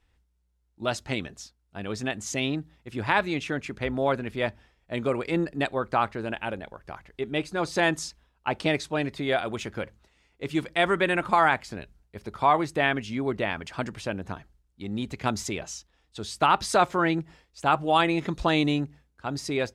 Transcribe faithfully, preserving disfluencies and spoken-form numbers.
less payments. I know, isn't that insane? If you have the insurance, you pay more than if you and go to an in-network doctor than an out-of-network doctor. It makes no sense. I can't explain it to you. I wish I could. If you've ever been in a car accident, if the car was damaged, you were damaged one hundred percent of the time. You need to come see us. So stop suffering. Stop whining and complaining. Come see us.